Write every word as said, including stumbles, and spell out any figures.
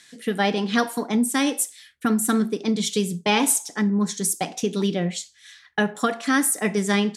providing helpful insights from some of the industry's best and most respected leaders. Our podcasts are designed